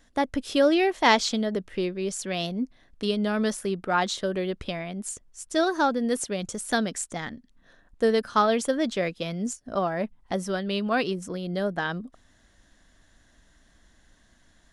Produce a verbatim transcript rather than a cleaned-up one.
That peculiar fashion of the previous reign, the enormously broad-shouldered appearance, still held in this reign to some extent, though the collars of the jerkins, or, as one may more easily know them,